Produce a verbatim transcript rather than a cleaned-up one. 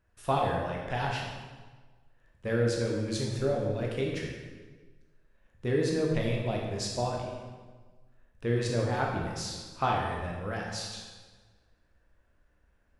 fire like passion. There is no losing throw like hatred. There is no pain like this body. There is no happiness higher than rest.